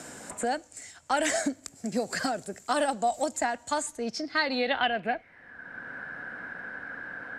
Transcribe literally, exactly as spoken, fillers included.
Ara yok artık. Araba, otel, pasta için her yeri aradı.